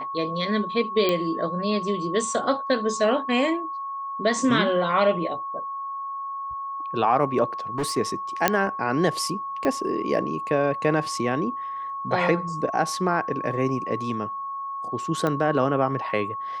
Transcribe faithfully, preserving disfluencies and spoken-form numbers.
يعني انا بحب الاغنيه دي ودي، بس اكتر بصراحه يعني بسمع امم العربي اكتر. العربي اكتر. بص يا ستي، انا عن نفسي كس يعني ك... كنفسي يعني اه. بحب اسمع الاغاني القديمه، خصوصا بقى لو انا بعمل حاجه.